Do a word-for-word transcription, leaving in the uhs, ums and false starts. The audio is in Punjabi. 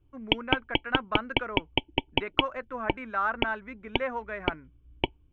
ਮੂੰਹ ਨਾਲ ਕੱਟਣਾ ਬੰਦ ਕਰੋ। ਦੇਖੋ, ਇਹ ਤੁਹਾਡੀ ਲਾਰ ਨਾਲ ਵੀ ਗਿੱਲੇ ਹੋ ਗਏ ਹਨ।